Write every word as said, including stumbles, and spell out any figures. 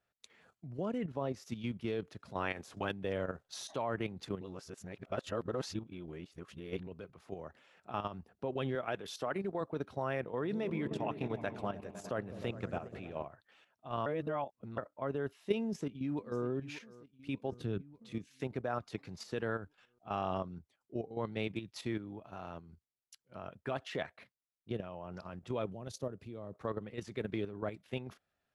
What advice do you give to clients when they're starting to elicit a little bit before, um, but when you're either starting to work with a client or even maybe you're talking with that client that's starting to think about P R? Uh, are, there, are, are there things that you urge people to, to think about, to consider, um, or, or maybe to um, uh, gut check, you know, on, on do I want to start a P R program? Is it going to be the right thing